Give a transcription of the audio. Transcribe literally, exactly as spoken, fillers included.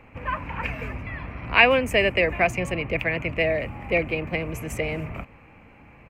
I wouldn't say that they were pressing us any different. I think their their game plan was the same.